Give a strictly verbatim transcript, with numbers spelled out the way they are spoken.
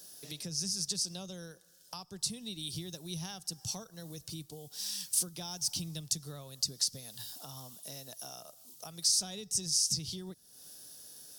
because this is just another opportunity here that we have to partner with people for God's kingdom to grow and to expand. Um, and uh, I'm excited to, to hear what